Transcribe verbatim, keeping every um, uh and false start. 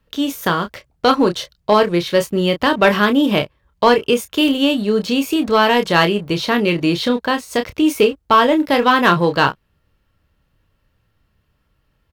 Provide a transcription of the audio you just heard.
की साख, पहुँच और विश्वसनीयता बढ़ानी है और इसके लिए यू जी सी द्वारा जारी दिशा निर्देशों का सख्ती से पालन करवाना होगा।